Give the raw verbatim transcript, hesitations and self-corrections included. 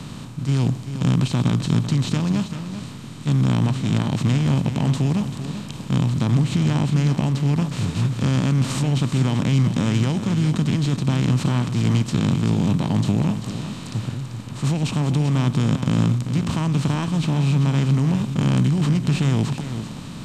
deel uh, bestaat uit uh, tien stellingen. En daar uh, mag je ja of nee uh, op antwoorden. Uh, of daar moet je ja of nee op antwoorden. Uh, en vervolgens heb je dan één uh, joker die je kunt inzetten bij een vraag die je niet uh, wil uh, beantwoorden. Vervolgens gaan we door naar de uh, diepgaande vragen, zoals we ze maar even noemen. Uh, die hoeven niet per se over